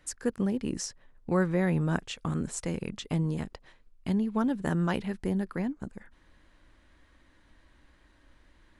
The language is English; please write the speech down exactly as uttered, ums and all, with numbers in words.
These good ladies were very much on the stage, and yet any one of them might have been a grandmother.